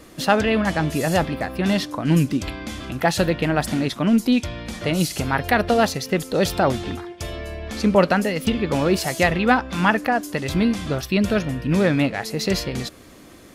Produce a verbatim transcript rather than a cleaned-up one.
os abre una cantidad de aplicaciones con un tic. En caso de que no las tengáis con un tic, tenéis que marcar todas excepto esta última. Es importante decir que, como veis aquí arriba, marca tres mil doscientos veintinueve megas, ese es el